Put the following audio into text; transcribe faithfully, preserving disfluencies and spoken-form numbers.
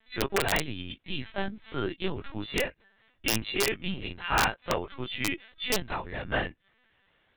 这不来里第三次又出现，并且命令他走出去劝导人们。